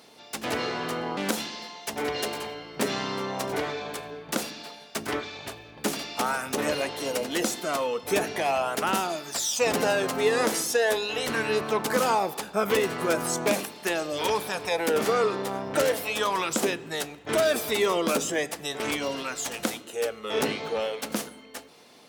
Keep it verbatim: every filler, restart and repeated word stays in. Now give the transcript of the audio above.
Hann er að gera lista og tékka hann af, setja upp í Excel, línuritt og graf. Hann veit hvert spekt eða óþekkt eru völd. Gauti jólasveinninn, gauti jólasveinninn, jólasveinninn kemur í kvöld.